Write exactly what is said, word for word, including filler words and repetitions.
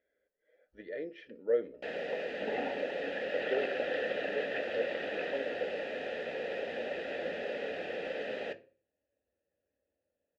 The ancient Romans